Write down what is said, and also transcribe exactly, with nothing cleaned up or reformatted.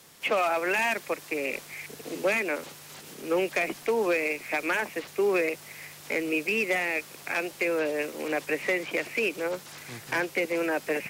Mucho hablar porque, bueno, nunca estuve, jamás estuve en mi vida ante una presencia así, ¿no? Uh-huh. Antes de una persona